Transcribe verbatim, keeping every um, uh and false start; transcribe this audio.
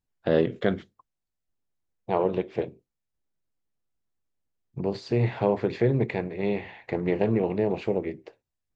أيوة كان. هقول لك فيلم. بصي، هو في الفيلم كان إيه، كان بيغني أغنية مشهورة جدا.